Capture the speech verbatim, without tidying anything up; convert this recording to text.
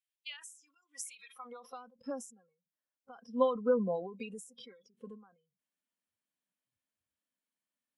Yes, you will receive it from your father personally, but Lord Wilmore will be the security for the money.